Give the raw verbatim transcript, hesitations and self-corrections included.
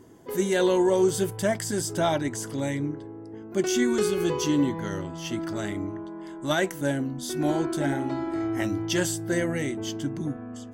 "The yellow rose of Texas," Todd exclaimed. But she was a Virginia girl, she claimed. Like them, small town, and just their age to boot.